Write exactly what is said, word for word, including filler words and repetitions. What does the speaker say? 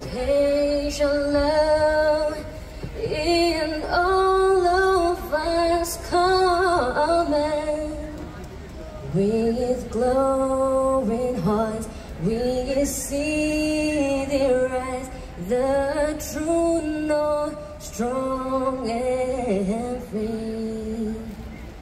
Patient love in all of us common. With glowing hearts we see the rise, the true north, strong and free.